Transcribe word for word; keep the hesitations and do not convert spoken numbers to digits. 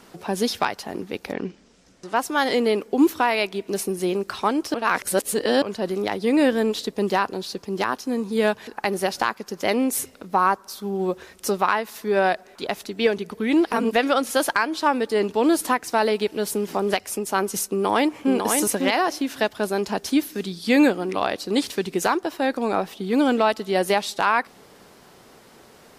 sich weiterentwickeln. Was man in den Umfrageergebnissen sehen konnte, unter den ja jüngeren Stipendiaten und Stipendiatinnen hier eine sehr starke Tendenz war zu, zur Wahl für die F D P und die Grünen. Ähm, wenn wir uns das anschauen mit den Bundestagswahlergebnissen von sechsundzwanzigsten neunten, ist es relativ repräsentativ für die jüngeren Leute, nicht für die Gesamtbevölkerung, aber für die jüngeren Leute, die ja sehr stark